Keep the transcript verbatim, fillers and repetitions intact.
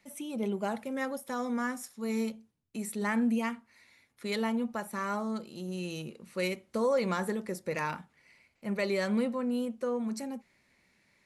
Sí, el lugar que me ha gustado más fue Islandia. Fui el año pasado y fue todo y más de lo que esperaba. En realidad muy bonito, mucha naturaleza